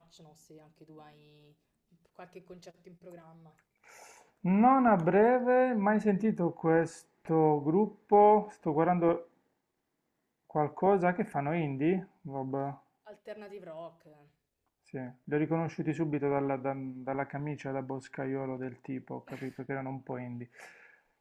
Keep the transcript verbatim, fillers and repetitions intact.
facciano, se anche tu hai qualche concerto in programma. Non a breve, mai sentito questo gruppo, sto guardando qualcosa che fanno indie? Vabbè. Alternative rock. Sì, li ho riconosciuti subito dalla, da- dalla camicia da boscaiolo del tipo, ho capito che erano un po' indie.